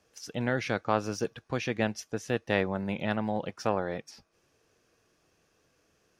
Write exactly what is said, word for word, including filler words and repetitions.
This inertia causes it to push against the setae when the animal accelerates.